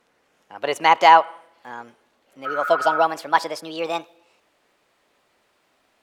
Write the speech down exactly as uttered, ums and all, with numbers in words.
Uh, but it's mapped out. Um, maybe we'll focus on Romans for much of this new year then.